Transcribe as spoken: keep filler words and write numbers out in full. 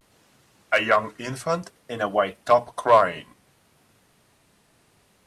A young infant in a white top crying.